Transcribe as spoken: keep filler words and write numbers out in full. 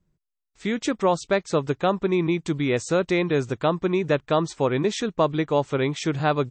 Future prospects of the company need to be ascertained, as the company that comes for initial public offering should have a